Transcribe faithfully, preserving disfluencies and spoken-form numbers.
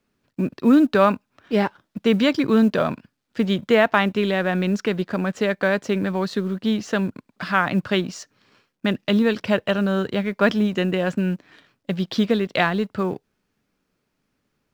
uden dom. Ja. Det er virkelig uden dom. Fordi det er bare en del af at være menneske, at vi kommer til at gøre ting med vores psykologi, som har en pris. Men alligevel kan, er der noget, jeg kan godt lide den der sådan, at vi kigger lidt ærligt på,